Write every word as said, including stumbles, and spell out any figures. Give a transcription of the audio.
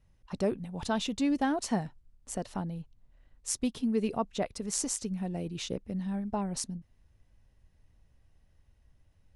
"I don't know what I should do without her," said Fanny, speaking with the object of assisting her ladyship in her embarrassment.